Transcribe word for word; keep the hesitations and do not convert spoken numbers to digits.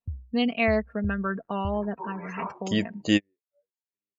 Then Eric remembered all that Ira had told him.